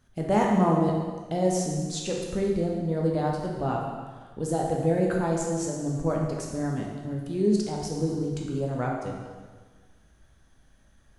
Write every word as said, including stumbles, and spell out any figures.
At that moment, Edison, stripped pretty nearly down to the buff, was at the very crisis of an important experiment and refused absolutely to be interrupted.